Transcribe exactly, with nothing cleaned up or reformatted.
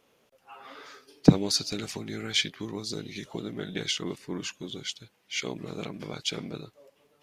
تماس تلفنی رشیدپور با زنی که کد ملیاش را به فروش گذاشته: شام ندارم به بچم بدن.